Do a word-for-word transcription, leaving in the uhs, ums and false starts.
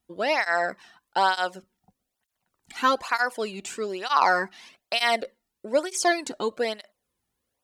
aware of how powerful you truly are and really starting to open